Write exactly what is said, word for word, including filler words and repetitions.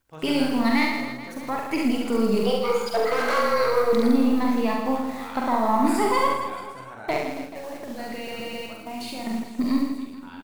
tapi lingkungannya suportif gitu, jadi ini masih aku ketolong sebagai passion.